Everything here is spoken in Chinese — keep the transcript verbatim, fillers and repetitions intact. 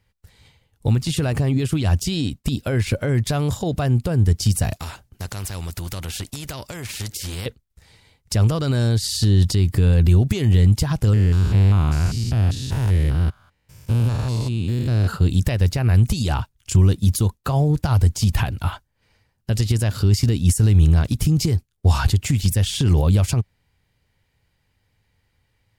我们继续来看约书亚记第二十二章后半段的记载啊。那刚才我们读到的是一到二十节，讲到的呢是这个流便人、迦得人和一带的迦南地啊，筑了一座高大的祭坛啊。那这些在河西的以色列民啊，一听见哇，就聚集在示罗要上